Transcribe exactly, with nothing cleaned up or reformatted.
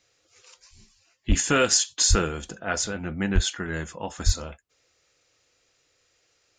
He first served as an administrative officer.